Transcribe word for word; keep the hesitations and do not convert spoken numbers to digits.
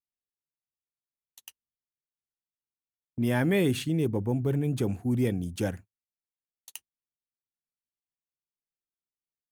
Niamey shi ne babban birnin jamhuriyar Nijar.